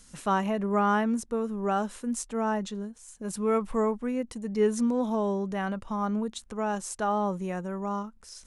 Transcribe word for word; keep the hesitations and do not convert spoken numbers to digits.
If I had rhymes both rough and stridulous, as were appropriate to the dismal hole down upon which thrust all the other rocks,